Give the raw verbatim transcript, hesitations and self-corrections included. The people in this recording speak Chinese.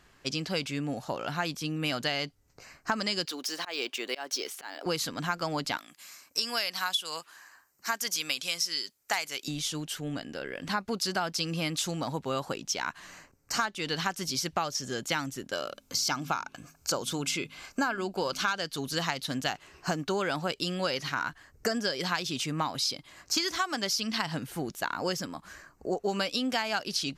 已经退居幕后了，他已经没有在他们那个组织，他也觉得要解散了。为什么？他跟我讲，因为他说他自己每天是带着遗书出门的人，他不知道今天出门会不会回家。他觉得他自己是抱持着这样子的想法走出去，那如果他的组织还存在，很多人会因为他跟着他一起去冒险。其实他们的心态很复杂，为什么？我我们应该要一起